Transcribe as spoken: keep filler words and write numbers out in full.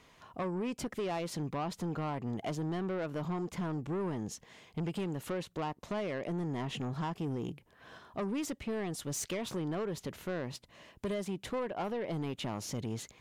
O'Ree took the ice in Boston Garden as a member of the hometown Bruins and became the first black player in the National Hockey League. O'Ree's appearance was scarcely noticed at first, but as he toured other N H L cities,